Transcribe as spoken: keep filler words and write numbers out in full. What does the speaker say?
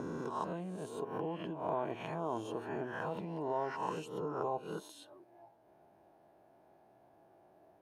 The claim is supported by accounts of him cutting large crystal goblets.